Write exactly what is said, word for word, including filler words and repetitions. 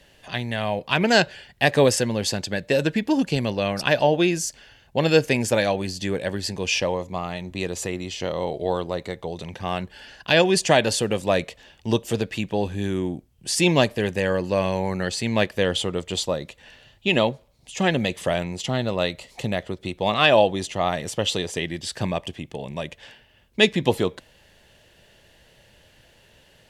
I know. I'm going to echo a similar sentiment. The, the people who came alone, I always, one of the things that I always do at every single show of mine, be it a Sadie show or like a Golden Con, I always try to sort of like look for the people who seem like they're there alone or seem like they're sort of just like, you know, trying to make friends, trying to like connect with people. And I always try, especially as Sadie, just come up to people and like make people feel